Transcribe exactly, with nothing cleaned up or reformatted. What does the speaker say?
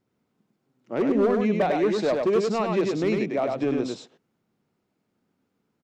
I even warn you about yourself, too. It's not just me that God's doing this